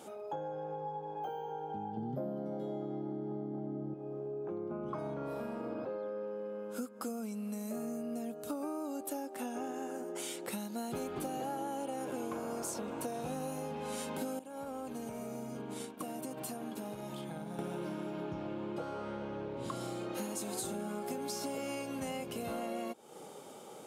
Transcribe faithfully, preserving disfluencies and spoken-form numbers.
웃고 있는 널 보다가 가만히 따라 웃을 때 불어오는 따뜻한 바람 아주 조금씩 내게